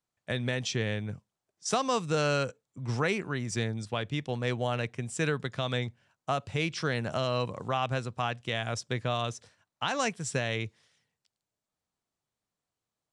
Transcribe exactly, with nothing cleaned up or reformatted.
and mention some of the great reasons why people may want to consider becoming a patron of Rob Has a Podcast, because I like to say